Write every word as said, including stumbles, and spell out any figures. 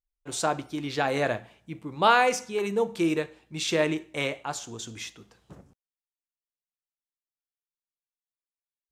sabe que ele já era, e por mais que ele não queira, Michelle é a sua substituta.